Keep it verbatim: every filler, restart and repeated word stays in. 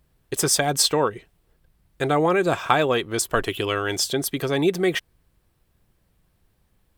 It's a sad story. And I wanted to highlight this particular instance because I need to make sure